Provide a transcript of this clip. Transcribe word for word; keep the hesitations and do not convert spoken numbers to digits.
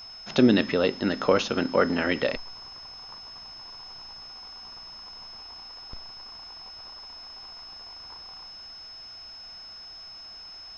to manipulate in the course of an ordinary day.